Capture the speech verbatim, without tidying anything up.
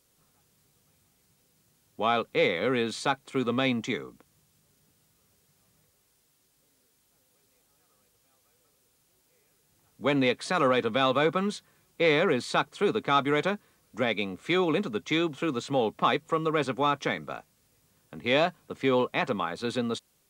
while air is sucked through the main tube. When the accelerator valve opens, air is sucked through the carburetor, dragging fuel into the tube through the small pipe from the reservoir chamber. And here, the fuel atomizes in the